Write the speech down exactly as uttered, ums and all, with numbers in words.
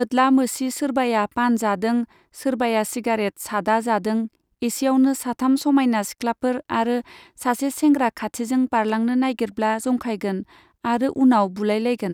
मोद्ला मोसि सोरबाया पान जादों, सोरबाया सिगारेट सादा जादों, एसेयावनो साथाम समायना सिख्लाफोर आरो सासे सेंग्रा खाथिजों बारलांनो नाइगिरब्ला जंखायगोन आरो उनाव बुलायलायगोन।